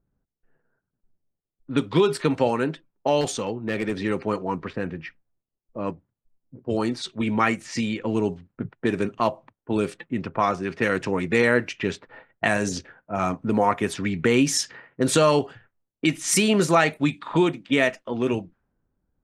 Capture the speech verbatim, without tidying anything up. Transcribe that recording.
The goods component, also negative zero point one percentage uh, points. We might see a little bit of an uplift into positive territory there, just as uh, the markets rebase. And so it seems like we could get a little